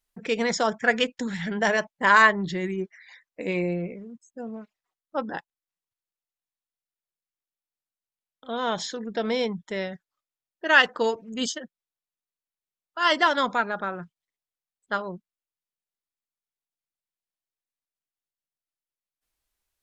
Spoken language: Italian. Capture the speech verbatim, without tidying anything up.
anche, che ne so, il traghetto per andare a Tangeri, e, insomma, vabbè, ah, assolutamente. Però ecco, dice, vai, no, no, parla, parla. Stavo